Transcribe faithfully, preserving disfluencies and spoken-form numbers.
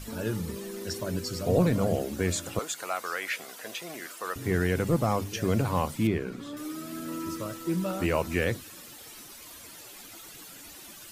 All in all, this close collaboration continued for a period of about two and a half years. The object